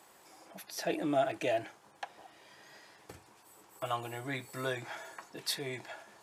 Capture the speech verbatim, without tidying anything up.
I have to take them out again, and I'm going to re-blue the tube